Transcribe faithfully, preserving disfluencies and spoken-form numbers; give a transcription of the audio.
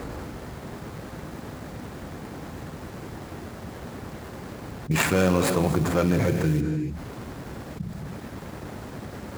مش فاهم يا اسطى، ممكن تفهمني الحتة دي؟